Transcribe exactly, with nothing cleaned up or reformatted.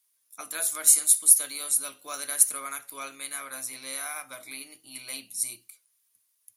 Altres versions posteriors del quadre es troben actualment a Basilea, Berlín i Leipzig.